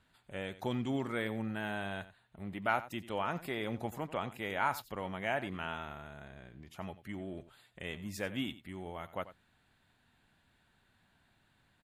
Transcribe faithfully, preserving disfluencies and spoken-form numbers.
eh, condurre un, un dibattito, anche un confronto anche aspro magari, ma diciamo più eh, vis-à-vis, più a quattro